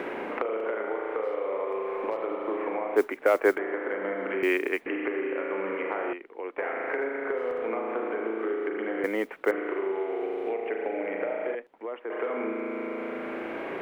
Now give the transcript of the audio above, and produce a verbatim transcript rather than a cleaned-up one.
care vor să vadă lucruri frumoase pictate de către membrii echipei a domnului Mihai Oltean. Cred că un astfel de lucru este binevenit pentru orice comunitate. Vă așteptăm